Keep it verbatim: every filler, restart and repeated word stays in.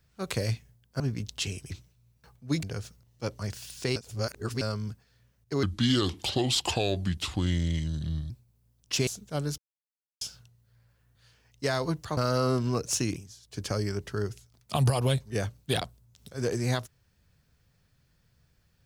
Okay, I'm going to be Jamie. We kind of, but my favorite of them, it would be a close call between James. That is, yeah, it would probably, um, let's see, to tell you the truth. On Broadway? Yeah. Yeah. They have